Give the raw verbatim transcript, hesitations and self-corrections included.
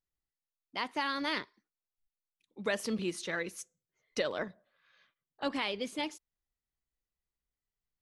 That's that on that. Rest in peace, Jerry Stiller. Okay, this next